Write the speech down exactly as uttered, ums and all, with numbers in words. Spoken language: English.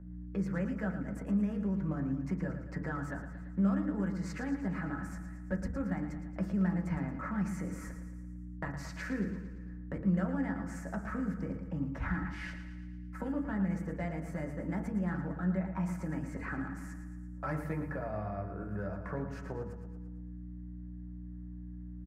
Israeli government enabled money to go to Gaza, not in order to strengthen Hamas, but to prevent a humanitarian crisis. That's true, but no one else approved it in cash. Former Prime Minister Bennett says that Netanyahu underestimated Hamas. I think uh, the approach towards